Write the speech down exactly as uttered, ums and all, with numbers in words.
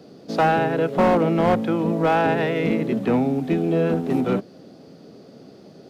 Side for an auto ride, it don't do nothing but